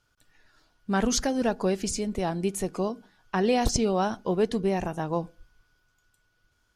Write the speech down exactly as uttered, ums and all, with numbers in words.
Marruskadura koefizientea handitzeko, aleazioa hobetu beharra dago.